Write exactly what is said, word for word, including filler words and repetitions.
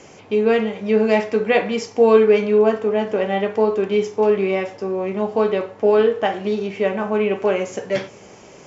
you gonna you have to grab this pole when you want to run to another pole to this pole. You have to you know hold the pole tightly. If you are not holding the pole, the